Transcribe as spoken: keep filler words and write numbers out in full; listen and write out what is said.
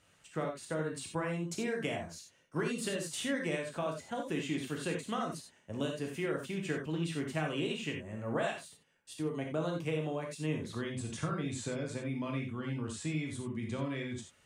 truck started spraying tear gas. Green says tear gas caused health issues for six months and led to fear of future police retaliation and arrest. Stuart McMillan, K M O X News. Green's attorney says any money Green receives would be donated